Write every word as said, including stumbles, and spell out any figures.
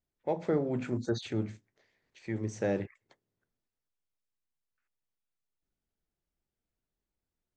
Qual que foi o último que você assistiu de, de filme e série?